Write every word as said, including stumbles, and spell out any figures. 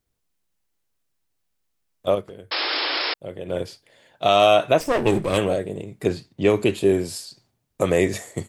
Okay. Okay, nice. Uh, that's not really bandwagoning because Jokic is amazing.